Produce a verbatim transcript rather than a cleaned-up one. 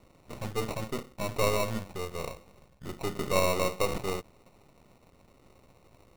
interdit la, la, la, la,